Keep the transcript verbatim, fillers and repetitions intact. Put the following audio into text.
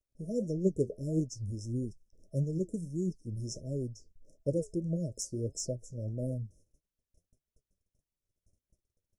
He had the look of age in his youth, and the look of youth in his age, that often marks the exceptional man.